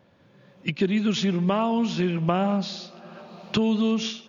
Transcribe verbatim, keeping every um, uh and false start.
E queridos irmãos e irmãs, todos